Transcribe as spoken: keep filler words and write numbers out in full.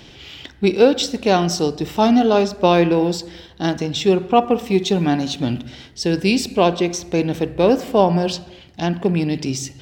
We urge the Council to finalise bylaws and ensure proper future management, so these projects benefit both farmers and communities.